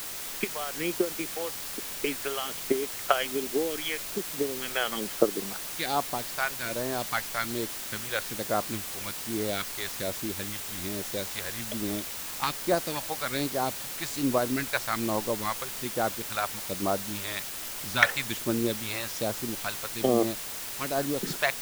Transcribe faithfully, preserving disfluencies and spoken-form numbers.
बारहवीं twenty fourth is the last date, I will go, और ये कुछ दिनों में मैं अनाउंस कर दूंगा कि आप पाकिस्तान जा रहे हैं। आप पाकिस्तान में एक तवील अरसे तक आपने हुकूमत की है, आपके सियासी हरीफ भी हैं, सियासी हरीफ भी हैं। आप क्या तवक्को कर रहे हैं कि आप किस इन्वायरमेंट का सामना होगा वहाँ पर, इसलिए कि आपके खिलाफ मुकदमात भी हैं, ज़ाती दुश्मनियाँ भी हैं, सियासी मुखालफतें भी हैं। What are you expect